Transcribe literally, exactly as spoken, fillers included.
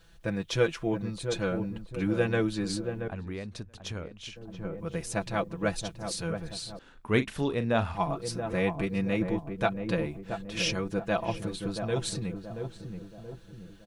Then the churchwardens turned, blew their noses, and re-entered the church, where they sat out the rest of the service, grateful in their hearts that they had been enabled that day to show that their office was no sinning.